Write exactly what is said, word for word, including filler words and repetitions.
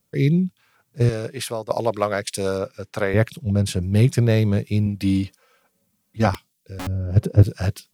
in uh, is wel de allerbelangrijkste uh, traject om mensen mee te nemen in die, ja, uh, het, het, het